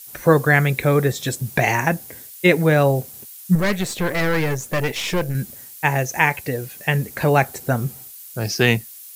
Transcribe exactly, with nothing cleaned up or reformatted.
programming code is just bad, it will register areas that it shouldn't as active and collect them. I see.